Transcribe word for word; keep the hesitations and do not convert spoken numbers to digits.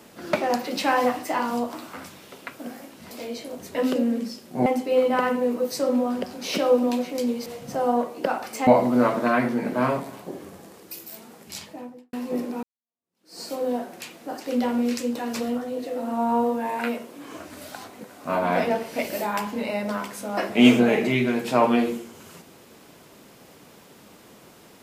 I'm going to have to try and act it out. Um, meant to be in an argument with someone and show emotion in you, so you got to pretend. What am I going to have an argument about? Have an argument about so that that's been damaged and trying to blame on each other. Oh, right. Alright. You're going to pick good argument here, Mark. So. Are you going to tell me